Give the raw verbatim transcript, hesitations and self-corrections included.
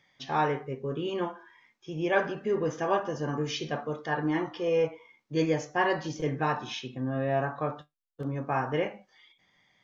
il pecorino. Ti dirò di più, questa volta sono riuscita a portarmi anche degli asparagi selvatici che mi aveva raccolto mio padre